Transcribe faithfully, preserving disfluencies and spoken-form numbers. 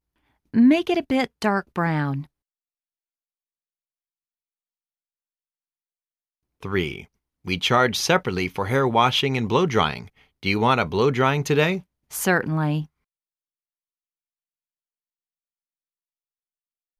Make it a bit dark brown. three. We charge separately for hair washing and blow drying. Do you want a blow drying today? Certainly.